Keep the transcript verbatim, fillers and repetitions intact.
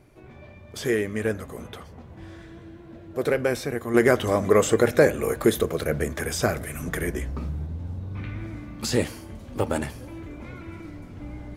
Sì, mi rendo conto. Potrebbe essere collegato a un grosso cartello e questo potrebbe interessarvi, non credi? Sì, va bene.